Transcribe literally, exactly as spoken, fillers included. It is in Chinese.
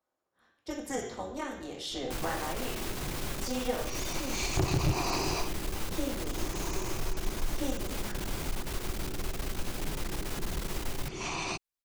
这个字同样也是外来语，肌肉，K